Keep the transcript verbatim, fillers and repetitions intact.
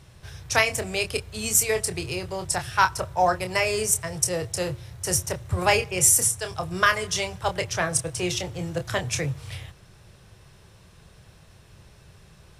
trying to make it easier to be able to have to organize and to, to, to, to provide a system of managing public transportation in the country.